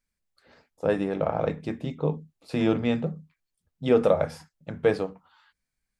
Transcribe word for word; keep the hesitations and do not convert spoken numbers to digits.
Entonces ahí dije, lo voy a dejar ahí quietico, seguí durmiendo y otra vez empezó.